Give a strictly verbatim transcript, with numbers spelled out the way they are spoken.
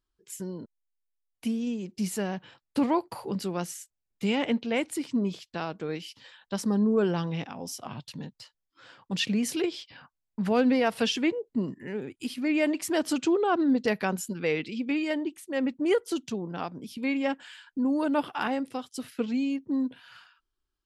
die, dieser Druck und sowas, der entlädt sich nicht dadurch, dass man nur lange ausatmet. Und schließlich wollen wir ja verschwinden. Ich will ja nichts mehr zu tun haben mit der ganzen Welt. Ich will ja nichts mehr mit mir zu tun haben. Ich will ja nur noch einfach zufrieden